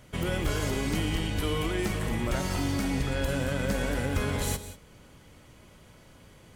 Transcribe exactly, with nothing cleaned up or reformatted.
Neumí tolik mraků nést.